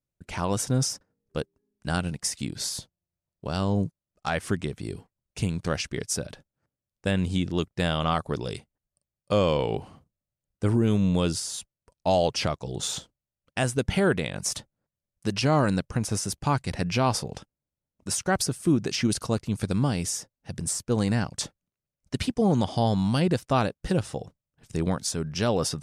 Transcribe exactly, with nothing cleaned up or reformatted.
or callousness, but not an excuse. Well, I forgive you, King Thrushbeard said. Then he looked down awkwardly. Oh. The room was all chuckles. As the pair danced, the jar in the princess's pocket had jostled. The scraps of food that she was collecting for the mice had been spilling out. The people in the hall might have thought it pitiful if they weren't so jealous of